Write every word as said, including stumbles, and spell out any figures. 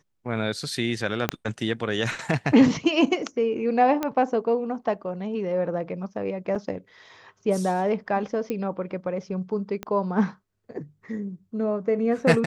Bueno, eso sí, sale la plantilla por allá. Sí, sí, y una vez me pasó con unos tacones y de verdad que no sabía qué hacer, si andaba descalzo o si no, porque parecía un punto y coma. No tenía solución.